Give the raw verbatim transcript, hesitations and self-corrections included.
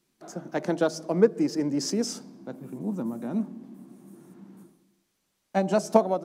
I can just omit these indices. Let me remove them again. And just talk about